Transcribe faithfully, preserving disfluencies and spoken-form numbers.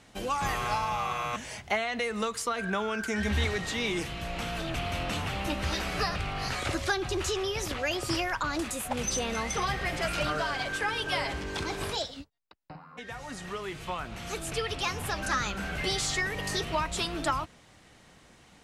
What? Oh. And it looks like no one can compete with G. The fun continues right here on Disney Channel. Come on, Francesca, you got it. Try again. Let's see. Hey, that was really fun. Let's do it again sometime. Be sure to keep watching Doll.